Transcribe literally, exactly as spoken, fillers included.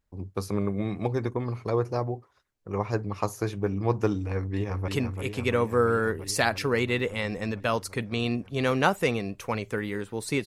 بس من ممكن تكون من حلاوة لعبه الواحد ما حسش بالمدة اللي بيها can it could get over saturated and and the belts could mean, you know, nothing in twenty, thirty years. We'll see it